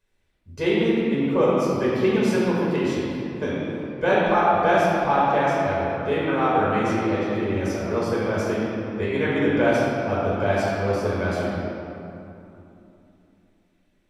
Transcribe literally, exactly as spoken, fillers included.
David and Cooks, the king of simplification. Best podcast ever. David and Rob are amazing at educating us on real estate investing. They interview the best of the best real estate investors.